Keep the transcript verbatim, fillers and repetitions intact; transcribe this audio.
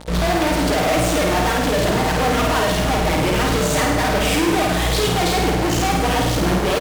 多年记者，而且呢，当这个小孩打问他话的时候，感觉他是相当的虚弱，是因为身体不舒服还是什么原因？